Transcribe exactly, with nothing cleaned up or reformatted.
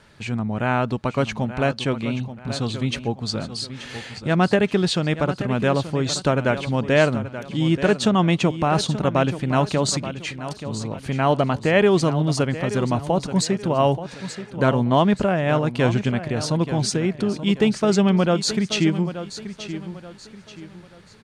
de um namorado, o pacote completo de alguém nos seus vinte e poucos anos. E a matéria que lecionei para a turma dela foi História da Arte Moderna, e tradicionalmente eu passo um trabalho final que é o seguinte. No final da matéria, os alunos devem fazer uma foto conceitual, dar um nome para ela que ajude na criação do conceito e tem que fazer um memorial descritivo